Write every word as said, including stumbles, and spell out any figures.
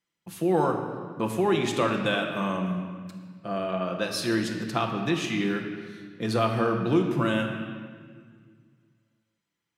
before before you started that um, uh, that series at the top of this year, is I heard Blueprint